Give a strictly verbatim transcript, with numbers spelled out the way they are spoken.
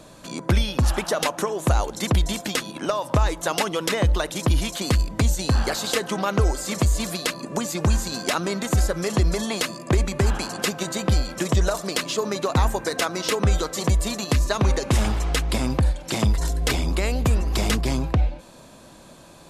Please, picture my profile, D P D P. Love bites, I'm on your neck like hickey hickey. Busy, Yashisha Jumano, C V C V. Wheezy wheezy, I mean this is a milli milli. Baby baby, jiggy jiggy, do you love me? Show me your alphabet, I mean show me your T D T Ds. I'm with the gang, gang, gang, gang, gang, gang, gang, gang.